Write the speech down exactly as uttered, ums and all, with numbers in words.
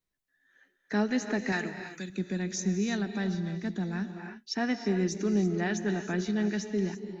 Cal destacar-ho, perquè per accedir a la pàgina en català s'ha de fer des d'un enllaç de la pàgina en castellà.